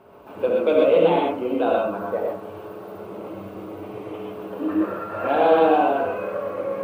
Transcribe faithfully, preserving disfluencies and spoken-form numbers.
đừng có để nan chuyện đời mà chạy. À,